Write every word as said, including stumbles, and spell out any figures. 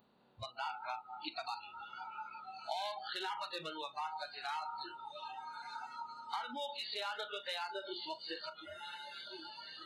Baghdad का की तबाही और खिलाफत बनु अब्बास का चिराग, अरबों की सियादत और क़यादत उस वक्त से खत्म है।